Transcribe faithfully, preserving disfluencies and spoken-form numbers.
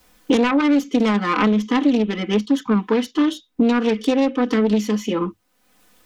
El agua destilada, al estar libre de estos compuestos, no requiere potabilización.